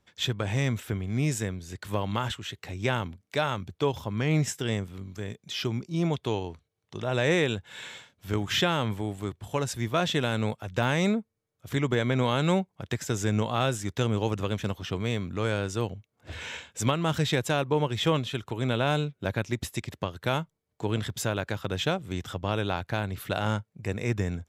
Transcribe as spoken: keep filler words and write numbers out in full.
שבהם פמיניזם זה כבר משהו שקיים גם בתוך המיינסטרים, ושומעים אותו, תודה לאל, והוא שם, והוא בכל הסביבה שלנו, עדיין, אפילו בימינו אנו, הטקסט הזה נועז יותר מרוב הדברים שאנחנו שומעים, לא יעזור. זמן מה אחרי שיצא האלבום הראשון של קורין הלל, להקת ליפסטיק התפרקה, קורין חיפשה להקה חדשה, והיא התחברה ללהקה הנפלאה גן עדן.